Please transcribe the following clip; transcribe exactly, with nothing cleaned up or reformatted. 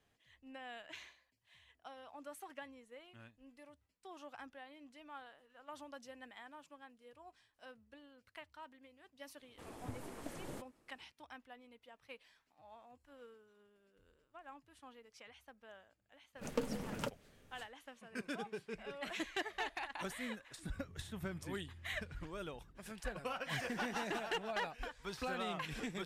on doit s'organiser, نديرو toujours un planning, ديما l'agenda ديالنا معانا شنو غنديرو بالدقيقة بالمينوت bien sûr on est flexible donc كنحطو un planning et puis après on peut voilà on peut changer داكشي على حسب على حسب voilà على حسب ça حسين شنو فهمتي؟ وي والو ما فهمت انا فوالا planning